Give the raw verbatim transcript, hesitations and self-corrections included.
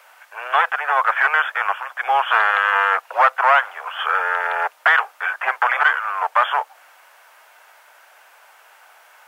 No he tenido vacaciones en los últimos eh, cuatro años, eh, pero el tiempo libre lo paso